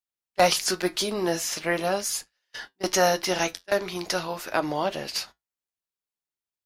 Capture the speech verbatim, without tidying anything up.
Gleich zu Beginn des Thrillers wird der Direktor im Hinterhof ermordet.